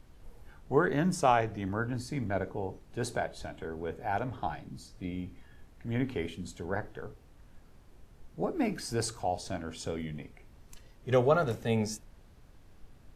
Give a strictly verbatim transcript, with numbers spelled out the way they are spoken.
We're inside the Emergency Medical Dispatch Center with Adam Hines, the Communications Director. What makes this call center so unique? You know, one of the things